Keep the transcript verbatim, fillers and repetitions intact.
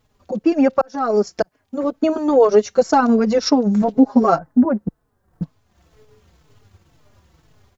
Купи мне, пожалуйста, ну вот немножечко самого дешевого бухла. Будь